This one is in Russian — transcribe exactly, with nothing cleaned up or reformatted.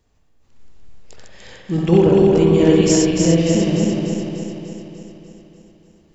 Дура, ты не Алиса, ты Афина.